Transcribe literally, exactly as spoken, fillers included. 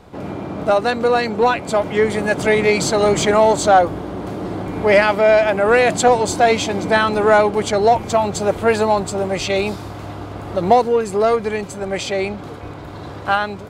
They'll then be laying blacktop using the three D solution also. We have a, an array of total stations down the road which are locked onto the prism onto the machine. The model is loaded into the machine, and